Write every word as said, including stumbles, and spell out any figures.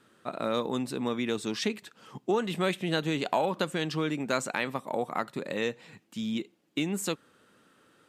äh, uns immer wieder so schickt. Und ich möchte mich natürlich auch dafür entschuldigen, dass einfach auch aktuell die Instagram